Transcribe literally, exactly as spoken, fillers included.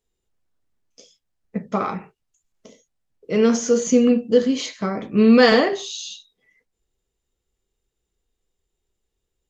Epá, eu não sou assim muito de arriscar, mas